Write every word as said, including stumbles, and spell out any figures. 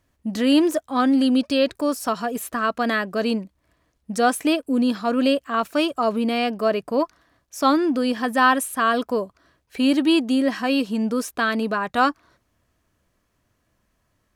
Dreamz अनलिमिटेडको सह स्थापना गरिन्, जसले उनीहरूले आफै अभिनय गरेको सन् दुई हजार सालको फिर भी दिल है हिन्दुस्तानीबाट